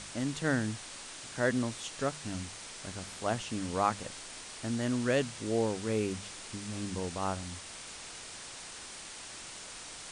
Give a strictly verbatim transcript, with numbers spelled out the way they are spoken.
In turn, the Cardinals struck him like a flashing rocket, and then red war raged in Rainbow Bottom.